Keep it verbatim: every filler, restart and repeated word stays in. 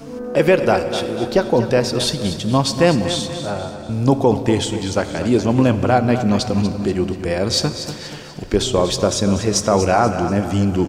É verdade. O que acontece é o seguinte, nós temos, no contexto de Zacarias, vamos lembrar, né, que nós estamos no período persa, o pessoal está sendo restaurado, né, vindo